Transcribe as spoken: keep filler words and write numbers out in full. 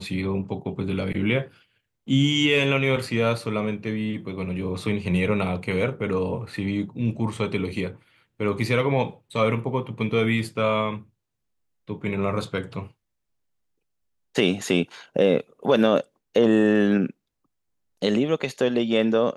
conocido un poco pues de la Biblia. Y en la universidad solamente vi, pues bueno, yo soy ingeniero, nada que ver, pero sí vi un curso de teología. Pero quisiera como saber un poco tu punto de vista, tu opinión al respecto. Sí, sí. Eh, bueno, el, el libro que estoy leyendo